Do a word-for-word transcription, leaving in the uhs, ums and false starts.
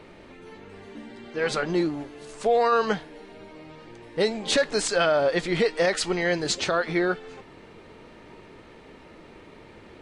There's our new form. And check this, uh, if you hit X when you're in this chart here,